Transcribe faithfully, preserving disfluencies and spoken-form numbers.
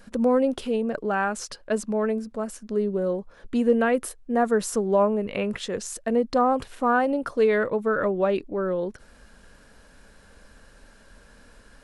The morning came at last, as mornings blessedly will, be the nights never so long and anxious, and it dawned fine and clear over a white world.